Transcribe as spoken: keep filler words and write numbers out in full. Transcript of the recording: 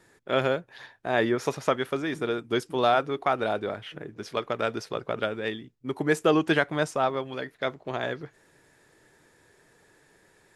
Aham. Aí eu só, só sabia fazer isso, era dois pro lado, quadrado, eu acho. Aí dois pro lado, quadrado, dois pro lado, quadrado. Aí ele, no começo da luta já começava, o moleque ficava com raiva.